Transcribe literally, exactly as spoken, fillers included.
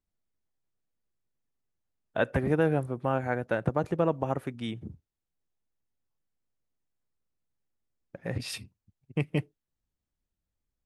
انت كده كان في دماغك حاجة تانية. طب هات لي بلد بحرف الجيم. ماشي.